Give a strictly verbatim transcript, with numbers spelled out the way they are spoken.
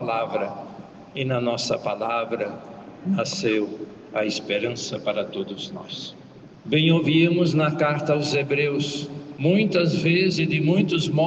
palavra, e na nossa palavra nasceu a esperança para todos nós. Bem ouvimos na carta aos Hebreus, muitas vezes e de muitos modos,